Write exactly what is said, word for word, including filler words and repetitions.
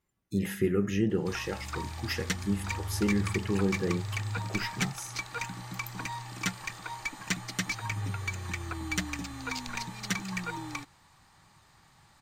Il fait l'objet de recherches comme couche active pour cellules photovoltaïques à couche mince.